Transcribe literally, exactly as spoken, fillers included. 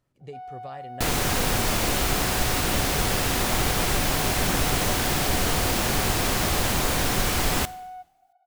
They provide enough.